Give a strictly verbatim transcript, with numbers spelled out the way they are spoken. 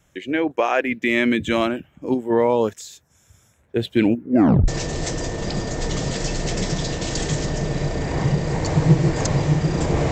There's no body damage on it. Overall, it's just been warm.